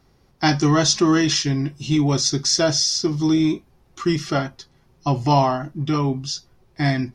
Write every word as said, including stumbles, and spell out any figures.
At the Restoration he was successively prefect of Var, Doubs and